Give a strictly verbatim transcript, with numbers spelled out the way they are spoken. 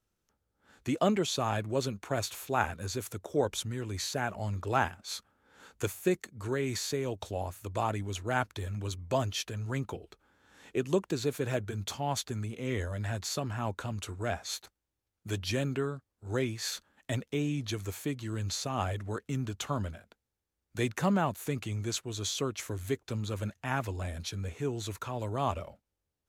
The underside wasn't pressed flat as if the corpse merely sat on glass. The thick gray sailcloth the body was wrapped in was bunched and wrinkled. It looked as if it had been tossed in the air and had somehow come to rest. The gender, race, and age of the figure inside were indeterminate. They'd come out thinking this was a search for victims of an avalanche in the hills of Colorado.